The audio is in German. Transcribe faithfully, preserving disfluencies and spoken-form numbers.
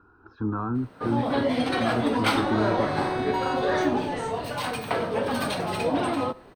nationalen Filmfestspiele von Berlin beachtet.